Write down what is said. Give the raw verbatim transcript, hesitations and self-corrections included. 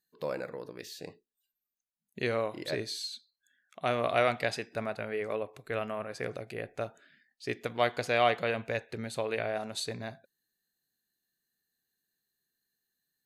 toinen ruutu vissiin. Joo, yeah. siis aivan, aivan käsittämätön viikonloppu kyllä Norrisiltakin, että sitten vaikka se aikajan pettymys oli ajanut sinne